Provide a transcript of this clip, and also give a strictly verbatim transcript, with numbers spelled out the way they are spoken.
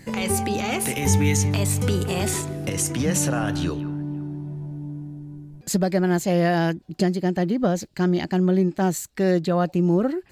S B S S B S S B S S B S Radio. Sebagaimana saya janjikan tadi bahwa kami akan melintas ke Jawa Timur